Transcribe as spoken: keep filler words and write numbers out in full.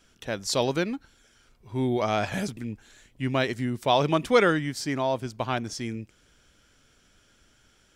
Ted Sullivan, who uh, has been, you might, if you follow him on Twitter, you've seen all of his behind the scene